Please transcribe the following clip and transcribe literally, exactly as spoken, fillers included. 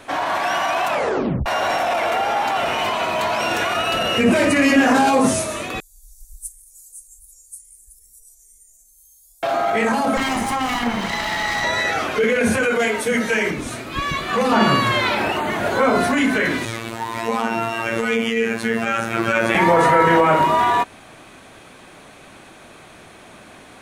Convicted in the house. In half an hour's time, we're going to celebrate two things. One, well, three things. One, the great year that two thousand thirteen was for everyone.